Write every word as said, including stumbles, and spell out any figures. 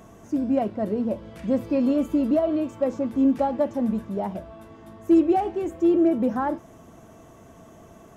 CBI कर रही है, जिसके लिए सीबीआई ने एक स्पेशल टीम का गठन भी किया है। सीबीआई की इस टीम में बिहार